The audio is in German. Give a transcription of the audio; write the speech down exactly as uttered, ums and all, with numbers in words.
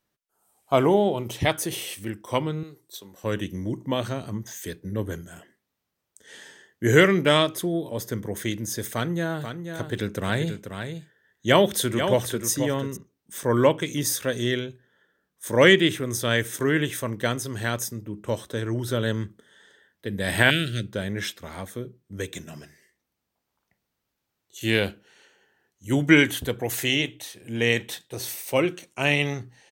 Hallo und herzlich willkommen zum heutigen Mutmacher am vierten November. Wir hören dazu aus dem Propheten Sephania, Kapitel drei, Jauchze, du Tochter Zion, frohlocke Israel, freue dich und sei fröhlich von ganzem Herzen, du Tochter Jerusalem, denn der Herr hat deine Strafe weggenommen. Hier jubelt der Prophet, lädt das Volk ein,